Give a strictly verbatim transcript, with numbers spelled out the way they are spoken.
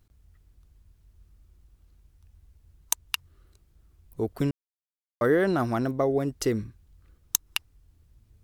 Okun ɔyere na hɔn ba wɔ ntam.